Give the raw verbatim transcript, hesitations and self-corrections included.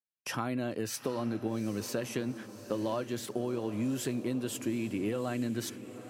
China is still undergoing a recession. The largest oil-using industry, the airline industry,